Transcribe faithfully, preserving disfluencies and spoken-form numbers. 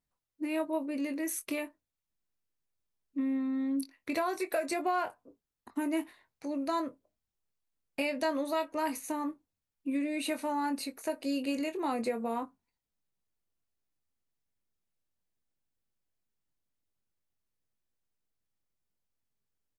Ne yapabiliriz ki? Hmm, birazcık acaba hani buradan evden uzaklaşsan yürüyüşe falan çıksak iyi gelir mi acaba?